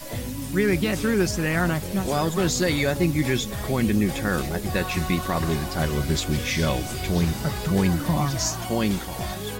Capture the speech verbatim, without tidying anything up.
really get through this today, aren't I? Not well, I was going to say, you. I think you just coined a new term. I think that should be probably the title of this week's show. Toying, toying cars. Toying cars.